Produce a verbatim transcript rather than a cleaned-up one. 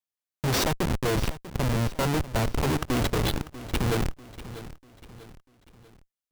In the second place, funding is funded by public resources.